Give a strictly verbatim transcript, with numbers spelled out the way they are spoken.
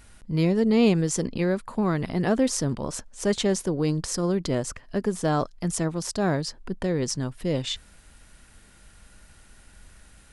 Near the name is an ear of corn and other symbols, such as the winged solar disk, a gazelle, and several stars, but there is no fish.